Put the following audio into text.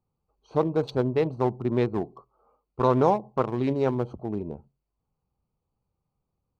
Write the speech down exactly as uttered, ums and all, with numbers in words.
Són descendents del primer duc, però no per línia masculina.